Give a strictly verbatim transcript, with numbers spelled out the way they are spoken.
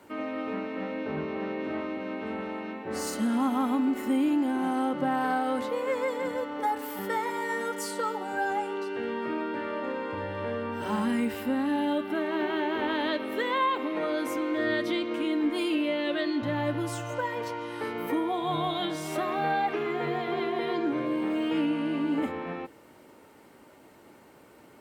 Something about it that felt so right. I felt that there was magic in the air, and I was right, for suddenly